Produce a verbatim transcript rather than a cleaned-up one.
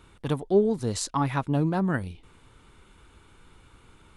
But of all this I have no memory.